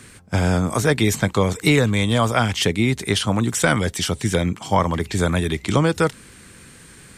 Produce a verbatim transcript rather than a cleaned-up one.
az egésznek az élménye az átsegít, és ha mondjuk szenvedsz is a tizenharmadik, tizennegyedik kilométert,